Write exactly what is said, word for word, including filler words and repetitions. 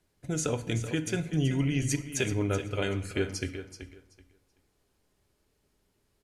Auf den vierzehnten Juli siebzehnhundertdreiundvierzig.